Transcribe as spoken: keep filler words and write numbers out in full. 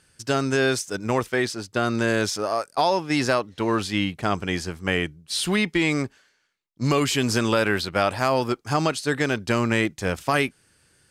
has done this. The North Face has done this. Uh, all of these outdoorsy companies have made sweeping motions and letters about how the, how much they're going to donate to fight